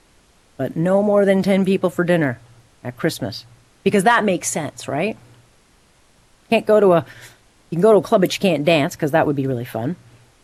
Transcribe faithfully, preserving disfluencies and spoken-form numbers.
But no more than ten people for dinner at Christmas. Because that makes sense, right? Can't go to a, you can go to a club, but you can't dance, because that would be really fun.